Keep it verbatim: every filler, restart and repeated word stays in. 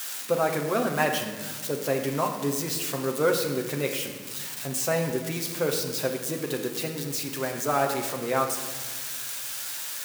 But I can well imagine that they do not desist from reversing the connection and saying that these persons have exhibited a tendency to anxiety from the outset.